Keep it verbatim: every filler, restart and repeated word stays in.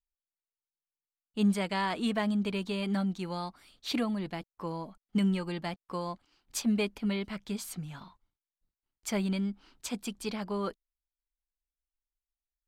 인자가 이방인들에게 넘기워 희롱을 받고 능욕을 받고 침뱉음을 받겠으며 저희는 채찍질하고